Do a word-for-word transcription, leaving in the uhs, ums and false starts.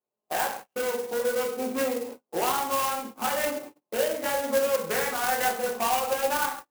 একশো পনেরো CC one one five এই গাড়িগুলো ব্যান হয়ে গেছে, পাওয়া যায় না।